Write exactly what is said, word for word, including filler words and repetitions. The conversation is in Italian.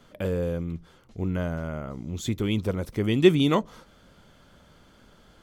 ehm, un, uh, un sito internet che vende vino.